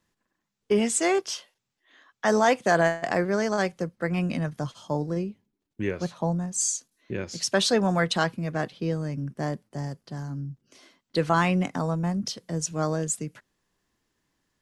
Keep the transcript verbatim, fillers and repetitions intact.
Is it? I like that. I, I really like the bringing in of the holy yes. with wholeness. Yes. Especially when we're talking about healing, that, that um, divine element as well as the